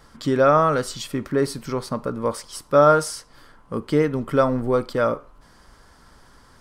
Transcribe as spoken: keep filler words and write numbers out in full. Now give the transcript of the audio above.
qui est là. Là, si je fais play, c'est toujours sympa de voir ce qui se passe. Ok, donc là, on voit qu'il y a